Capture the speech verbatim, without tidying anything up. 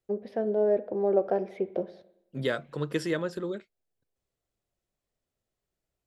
empezando a ver como localcitos. Ya, ¿cómo es que se llama ese lugar?